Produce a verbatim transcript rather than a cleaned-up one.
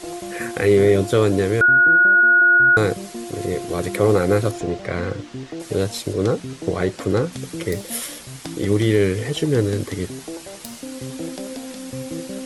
아니, 왜 여쭤봤냐면, 뭐 아직 결혼 안 하셨으니까 여자친구나 뭐 와이프나 이렇게 요리를 해주면은 되게